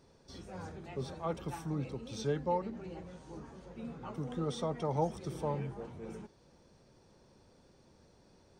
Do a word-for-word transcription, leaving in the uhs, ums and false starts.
Dat is uitgevloeid op de zeebodem. Toen Curaçao ter hoogte van